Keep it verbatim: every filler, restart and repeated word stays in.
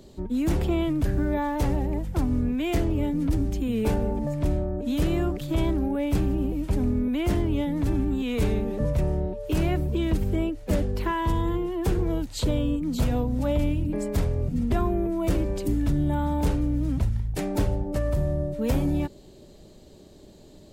You can cry a million tears, you can wait a million years. If you think that time will change your ways, don't wait too long. When you're